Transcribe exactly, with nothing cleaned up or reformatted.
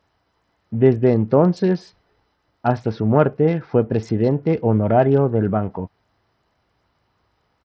Desde entonces hasta su muerte fue presidente honorario del banco.